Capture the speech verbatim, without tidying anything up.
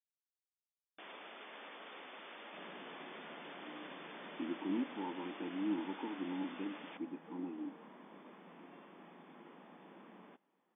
Il est connu pour avoir établi un record du monde d'altitude en Asie.